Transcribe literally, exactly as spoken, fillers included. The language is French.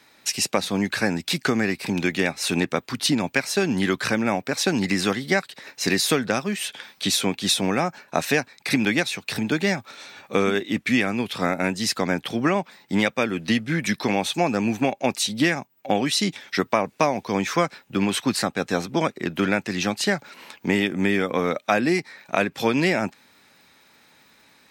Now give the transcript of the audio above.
ce qui se passe en Ukraine et qui commet les crimes de guerre, ce n'est pas Poutine en personne, ni le Kremlin en personne, ni les oligarques, c'est les soldats russes qui sont, qui sont là à faire crime de guerre sur crime de guerre. Euh, et puis un autre indice quand même troublant, il n'y a pas le début du commencement d'un mouvement anti-guerre en Russie. Je ne parle pas, encore une fois, de Moscou, de Saint-Pétersbourg et de l'intelligentsia, mais, mais euh, allez, allez, prenez un